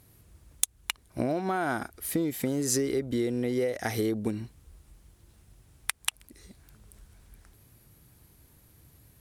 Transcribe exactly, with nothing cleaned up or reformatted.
Nwoma a mfimfini dze ebien no yɛ ahaebun.